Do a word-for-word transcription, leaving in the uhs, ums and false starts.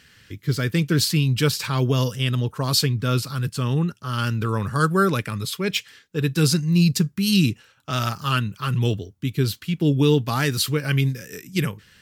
because I think they're seeing just how well Animal Crossing does on its own on their own hardware, like on the Switch, that it doesn't need to be uh, on, on mobile, because people will buy the Switch. I mean, you know,